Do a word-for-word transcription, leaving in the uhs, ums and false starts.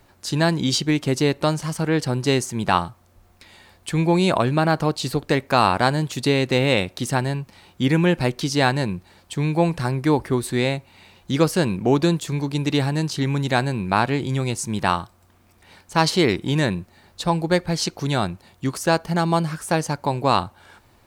지난 이십 일 게재했던 사설을 전제했습니다. 준공이 얼마나 더 지속될까라는 주제에 대해 기사는 이름을 밝히지 않은 준공당교 교수의 이것은 모든 중국인들이 하는 질문이라는 말을 인용했습니다. 사실 이는 천구백팔십구 년 육사 테난먼 학살 사건과